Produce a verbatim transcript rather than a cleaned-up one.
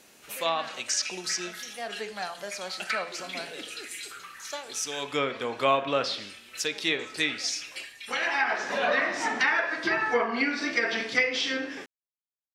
Fob exclusive. She got a big mouth. That's why she talks so much. Sorry. It's all good, though. God bless you. Take care. Peace. Whereas this advocate for music education